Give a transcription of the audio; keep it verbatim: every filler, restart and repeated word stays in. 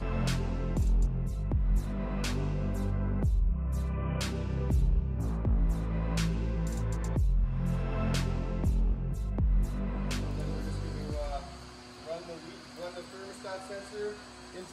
Run the, run the thermostat sensor into